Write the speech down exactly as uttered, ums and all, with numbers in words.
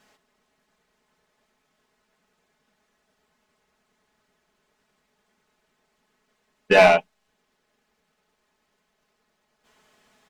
Dạ.